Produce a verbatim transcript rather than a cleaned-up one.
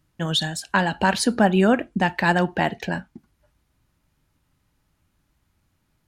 lluminoses a la part superior de cada opercle.